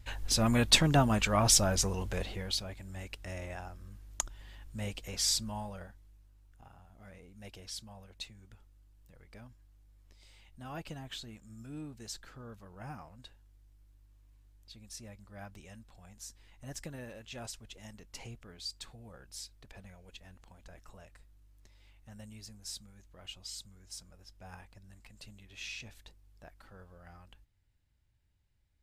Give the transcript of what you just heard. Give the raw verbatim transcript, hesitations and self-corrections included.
So I'm going to turn down my draw size a little bit here so I can make a um, make a smaller uh, or a, make a smaller tube. There we go. Now I can actually move this curve around. So you can see I can grab the endpoints, and it's going to adjust which end it tapers towards depending on which endpoint I click. And then using the smooth brush, I'll smooth some of this back and then continue to shift that curve around.